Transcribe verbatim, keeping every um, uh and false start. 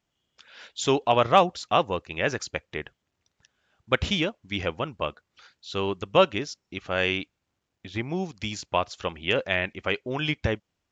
So our routes are working as expected. But here we have one bug. So the bug is if I remove these paths from here and if I only type